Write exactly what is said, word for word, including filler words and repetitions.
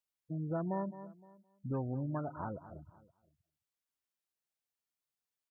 اون زمان دومی مال الان.